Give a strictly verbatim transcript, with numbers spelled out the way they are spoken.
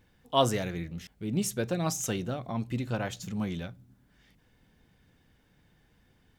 az yer verilmiş ve nispeten az sayıda ampirik araştırmayla